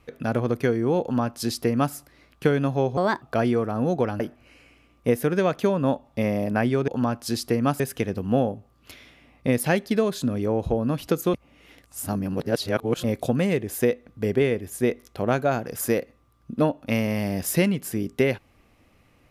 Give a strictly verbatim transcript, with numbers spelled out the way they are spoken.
なるほど共有をお待ちしています。共有の方法は概要欄をご覧ください。えー、それでは今日の、えー、内容でお待ちしていますですけれども、えー、再起動詞の用法の一つをコメールセ、ベベールセ、トラガールセの、えー、セについて